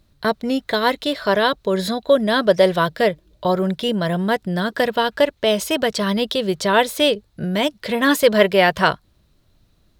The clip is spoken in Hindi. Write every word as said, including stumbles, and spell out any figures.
अपनी कार के खराब पुर्जों को न बदलवाकर और उनकी मरम्मत न करवाकर पैसे बचाने के विचार से मैं घृणा से भर गया था।